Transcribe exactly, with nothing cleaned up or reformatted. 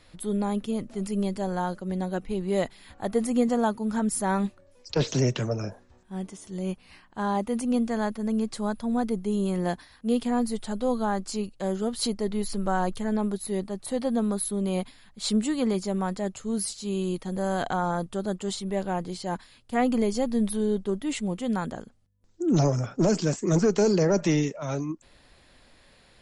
zu nankin tenzing jala kamina ga phebye tenzing jala kung khamsang just later mala ah disle ah tenzing jala tanang chwa thongma de din la nge kharan ju chado ga ji robshi da du sumba kharan nam bu su da chöda nam su ne 심주 ge leja ma ja chuji tanda ah joda jo simbe ga ji sha kharan ge leja dun ju do du shmo ju nandal no no let's let's manzo da lega di